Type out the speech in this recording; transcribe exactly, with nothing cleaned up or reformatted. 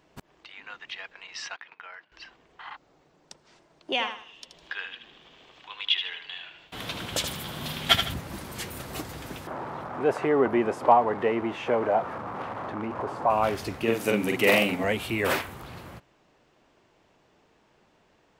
Do you know the Japanese Sunken Gardens? Yeah. Good. We'll meet you there at noon. This here would be the spot where Davy showed up to meet the spies to give them the game right here.